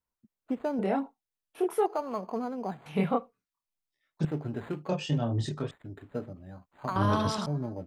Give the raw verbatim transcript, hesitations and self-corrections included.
비싼데요? 숙소 값만큼 하는 거 아니에요? 그죠. 근데 술값이나 음식값이 좀 비싸잖아요. 사 뭔가 더 사 아, 오는 건